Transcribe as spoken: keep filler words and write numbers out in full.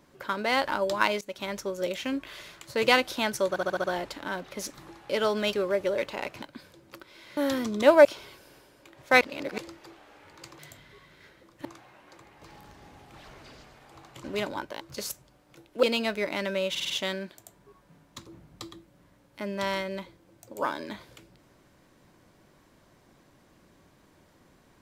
combat. Uh, Y is the cancelization. So you gotta cancel that, uh, because it'll make you a regular attack. Uh, no reg... Fried commander. We don't want that. Just beginning of your animation. And then run.